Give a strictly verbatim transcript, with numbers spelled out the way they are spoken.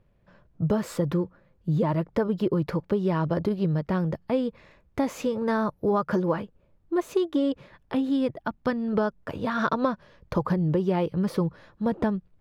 Bus ꯑꯗꯨ ꯌꯥꯔꯛꯇꯕꯒꯤ ꯑꯣꯏꯊꯣꯛꯄ ꯌꯥꯕ ꯑꯗꯨꯒꯤ ꯃꯇꯥꯡꯗ ꯑꯩ ꯇꯁꯦꯡꯅ ꯋꯥꯈꯜ ꯋꯥꯏ꯫ ꯃꯁꯤꯒꯤ ꯑꯌꯦꯠ ꯑꯄꯟꯕ ꯀꯌꯥ ꯑꯃ ꯊꯣꯛꯍꯟꯕ ꯌꯥꯏ ꯑꯃꯁꯨꯡ ꯃꯇꯝ